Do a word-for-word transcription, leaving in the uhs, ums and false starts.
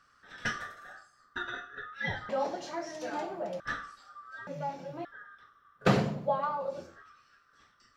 Don't put charger in the microwave. While it was